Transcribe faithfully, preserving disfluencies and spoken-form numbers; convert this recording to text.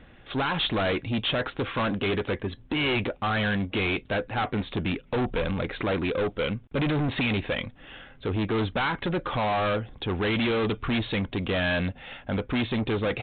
Flashlight, he checks the front gate. It's like this big iron gate that happens to be open, like slightly open, but he doesn't see anything. So he goes back to the car to radio the precinct again, and the precinct is like,